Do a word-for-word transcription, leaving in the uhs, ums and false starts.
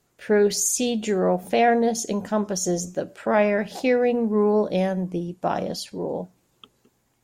Procedural fairness encompasses the prior hearing rule and the bias rule.